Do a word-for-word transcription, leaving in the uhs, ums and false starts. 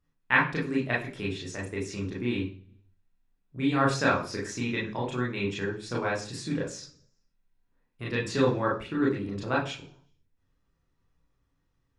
Actively efficacious as they seem to be, we ourselves succeed in altering nature so as to suit us, and until more purely intellectual.